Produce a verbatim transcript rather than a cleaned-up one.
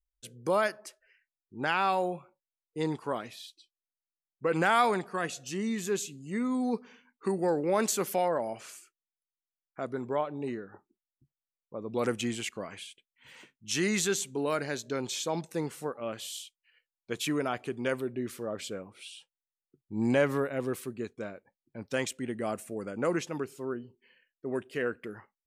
but now in Christ. But now in Christ Jesus, you who were once afar off have been brought near by the blood of Jesus Christ. Jesus' blood has done something for us that you and I could never do for ourselves. Never, ever forget that. And thanks be to God for that. Notice number three, the word character.